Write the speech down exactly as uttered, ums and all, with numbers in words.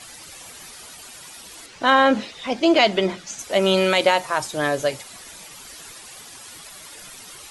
Um, I think I'd been, I mean, my dad passed when I was like